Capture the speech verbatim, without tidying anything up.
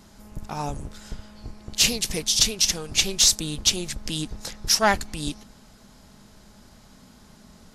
um, change pitch, change tone, change speed, change beat, track beat,